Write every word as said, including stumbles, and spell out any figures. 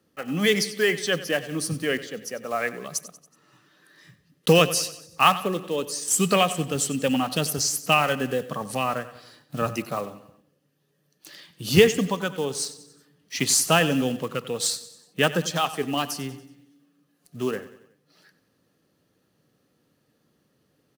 Nu există o excepție și nu sunt eu excepția de la regula asta. Toți, absolut toți, o sută la sută suntem în această stare de depravare radicală. Ești un păcătos și stai lângă un păcătos. Iată ce afirmații dure.